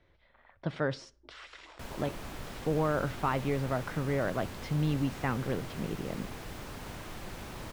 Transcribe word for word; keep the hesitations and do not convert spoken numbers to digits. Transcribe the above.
the first like four or five years of our career, like to me, we sound really Canadian.